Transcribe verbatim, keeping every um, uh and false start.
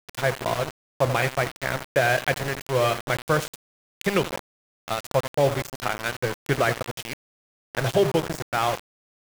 high flawed from my fight camp that I turned into a, my first Kindle book. Uh, it's called twelve Weeks in Thailand, The Good Life of a Chief. And the whole book is about